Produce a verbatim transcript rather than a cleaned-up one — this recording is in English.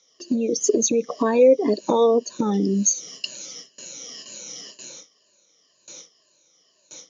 Use is required at all times.